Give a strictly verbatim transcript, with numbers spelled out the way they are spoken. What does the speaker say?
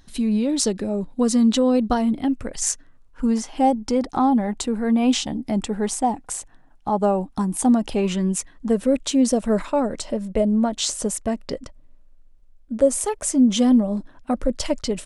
a few years ago was enjoyed by an empress, whose head did honor to her nation and to her sex, although on some occasions the virtues of her heart have been much suspected. The sex in general are protected